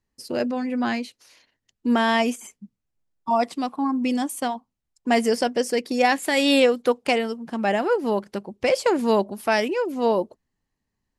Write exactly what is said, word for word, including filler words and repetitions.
Isso é bom demais. Mas ótima combinação. Mas eu sou a pessoa que açaí, eu tô querendo com camarão, eu vou. Que tô com peixe, eu vou. Com farinha, eu vou.